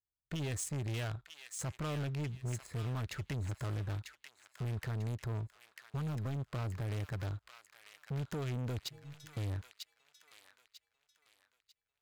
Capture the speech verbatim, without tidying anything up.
P S C ᱨᱮᱭᱟᱜ ᱥᱟᱯᱲᱟᱣ ᱞᱟᱹᱜᱤᱫ ᱢᱤᱫ ᱥᱮᱨᱢᱟ ᱪᱷᱩᱴᱤᱧ ᱦᱟᱛᱟᱣ ᱞᱮᱫᱟ, ᱢᱮᱱᱠᱷᱟᱱ ᱱᱤᱛ ᱦᱚᱸ ᱚᱱᱟ ᱵᱟᱹᱧ ᱯᱟᱥ ᱫᱟᱲᱮ ᱟᱠᱟᱫᱟ᱾ ᱱᱤᱛᱚᱜ ᱤᱧ ᱫᱚ ᱪᱮᱫ ᱤᱧ ᱪᱤᱠᱟᱹᱭᱟ?